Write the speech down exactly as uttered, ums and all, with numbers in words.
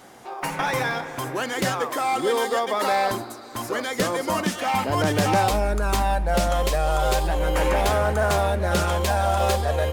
Ah, yeah. When I get the call, when I get the call, when I get the money call, money call. Na na na na na na na na na na na.